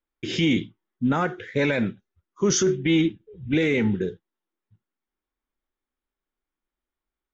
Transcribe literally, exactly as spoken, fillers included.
he, not Helen, who should be blamed.